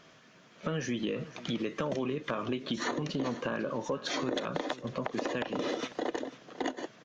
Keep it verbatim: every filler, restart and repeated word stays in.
Fin juillet, il est enrôlé par l'équipe Continental Roth Škoda en tant que stagiaire.